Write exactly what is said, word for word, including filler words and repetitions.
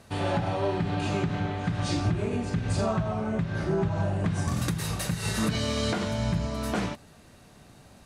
She plays guitar and cries.